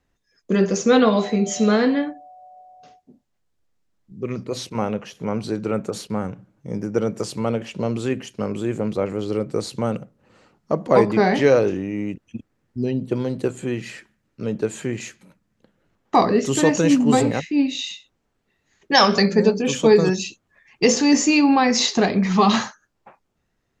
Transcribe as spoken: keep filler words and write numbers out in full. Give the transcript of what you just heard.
Durante a semana ou ao fim de semana? Durante a semana, costumamos ir durante a semana. Ainda durante a semana costumamos ir, costumamos ir, vamos às vezes durante a semana. Ah pá, eu Ok. digo já, e muita, muita fixe, muita fixe. Pá, olha, isso Tu só tens que parece-me bem cozinhar? fixe. Não, tenho feito Não, tu outras só tens. coisas. Esse foi assim o mais estranho, vá.